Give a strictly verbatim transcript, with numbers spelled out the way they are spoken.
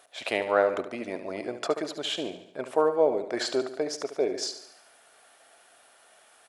She came round obediently and took his machine, and for a moment they stood face to face.